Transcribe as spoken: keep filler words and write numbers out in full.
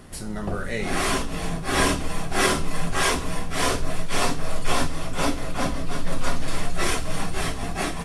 to number eight.